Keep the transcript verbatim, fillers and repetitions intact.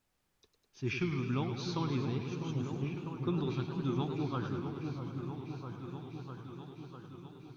Ses cheveux blancs s'enlevaient sur son front comme dans un coup de vent orageux.